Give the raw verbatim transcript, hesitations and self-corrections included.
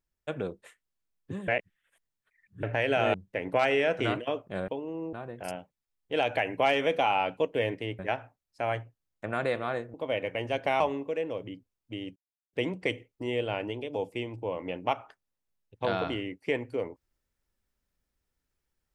Chấp được. Đấy. Em thấy là ừ. cảnh quay á, thì nó, nó ừ. cũng nói đi. À, nghĩa là cảnh quay với cả cốt truyện thì ừ. yeah. Sao anh? Em nói đi, em nói đi. Có vẻ được đánh giá cao, không có đến nỗi bị bị tính kịch như là những cái bộ phim của miền Bắc, không à. có bị khiên cưỡng